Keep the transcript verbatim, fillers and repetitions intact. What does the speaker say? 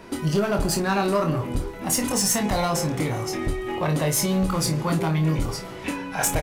y llévalo a cocinar al horno a ciento sesenta grados centígrados, cuarenta y cinco a cincuenta minutos, hasta